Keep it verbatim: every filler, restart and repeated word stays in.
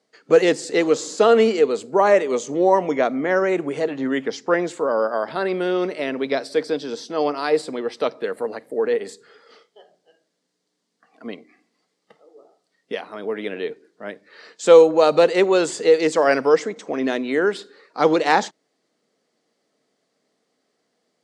But it's it was sunny, it was bright, it was warm. We got married. We headed to Eureka Springs for our, our honeymoon, and we got six inches of snow and ice, and we were stuck there for like four days. I mean, yeah, I mean, what are you going to do, right? So, uh, but it was, it, it's our anniversary, twenty-nine years. I would ask